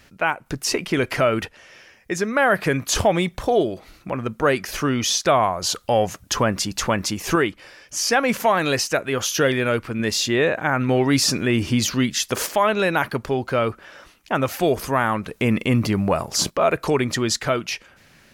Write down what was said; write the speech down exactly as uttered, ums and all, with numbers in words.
that particular code is American Tommy Paul, one of the breakthrough stars of twenty twenty-three. Semi-finalist at the Australian Open this year, and more recently he's reached the final in Acapulco and the fourth round in Indian Wells. But according to his coach,